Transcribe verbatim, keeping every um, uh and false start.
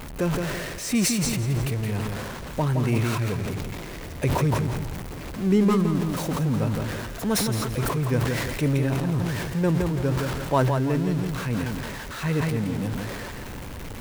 ꯇ ꯁꯤ C T V camera ꯄꯥꯟꯗꯦ ꯍꯥꯏꯔꯕꯗꯤ ꯑꯩꯈꯣꯏꯕꯨ ꯃꯤꯃꯥꯡ ꯊꯣꯛꯍꯟꯕ ꯑꯃꯁꯨꯡ ꯑꯩꯈꯣꯏꯗ ꯀꯦꯃꯦꯔꯥ ꯑꯃ ꯅꯝꯐꯨꯗ ꯄꯥꯜꯍꯜꯂꯅꯤ ꯍꯥꯏꯅ ꯍꯥꯏꯔꯛꯂꯅꯤꯅ